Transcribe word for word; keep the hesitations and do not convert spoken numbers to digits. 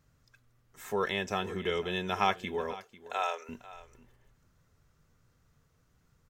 for Anton Khudobin in the hockey world. Um,